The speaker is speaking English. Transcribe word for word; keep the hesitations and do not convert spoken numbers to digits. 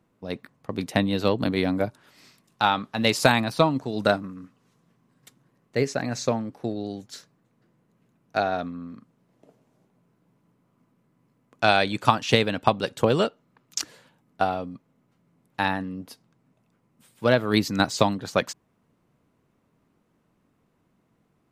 like probably ten years old, maybe younger. Um, and they sang a song called, um, they sang a song called, um, uh, You Can't Shave in a Public Toilet. Um, and for whatever reason, that song just like